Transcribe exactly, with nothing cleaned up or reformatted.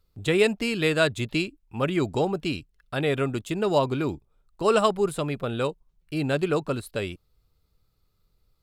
జయంతి లేదా జితి మరియు గోమతి అనే రెండు చిన్న వాగులు కొల్హాపూర్ సమీపంలో ఈ నదిలో కలుస్తాయి.